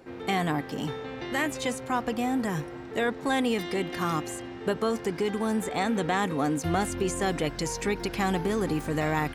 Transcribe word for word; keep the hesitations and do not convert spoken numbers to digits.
Anarchy. That's just propaganda. There are plenty of good cops, but both the good ones and the bad ones must be subject to strict accountability for their actions.